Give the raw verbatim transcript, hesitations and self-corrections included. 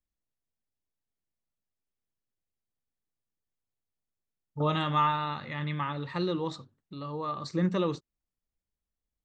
هو انا مع يعني مع الحل الوسط، اللي هو اصل انت لو